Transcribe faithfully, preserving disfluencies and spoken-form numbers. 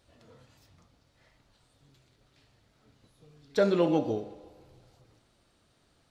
चंद लोगों को